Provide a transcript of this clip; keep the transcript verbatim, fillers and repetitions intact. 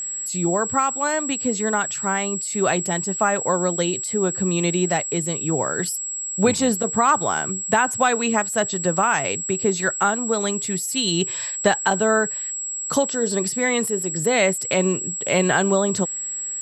it's your problem because you're not trying to identify or relate to a community that isn't yours, which mm-hmm. is the problem. That's why we have such a divide, because you're unwilling to see that other cultures and experiences exist and and unwilling to